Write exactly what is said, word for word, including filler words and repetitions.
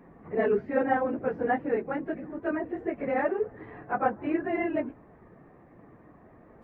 en alusión a unos personajes de cuentos que justamente se crearon a partir de la